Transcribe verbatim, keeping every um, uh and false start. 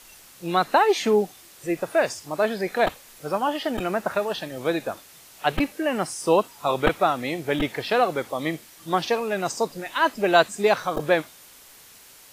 מתישהו זה יתפס, מתישהו זה יקרה. וזה משהו שאני לומד את החבר'ה שאני עובד איתם. עדיף לנסות הרבה פעמים ולהיכשל הרבה פעמים, מאשר לנסות מעט ולהצליח הרבה.